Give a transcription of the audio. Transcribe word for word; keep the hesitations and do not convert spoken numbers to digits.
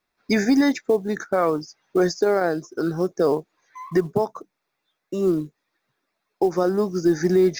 The village public house, restaurant and hotel, the Buck Inn, overlooks the village road.